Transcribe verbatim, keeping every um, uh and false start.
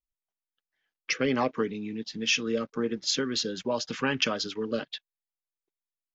Train operating units initially operated the services whilst the franchises were let.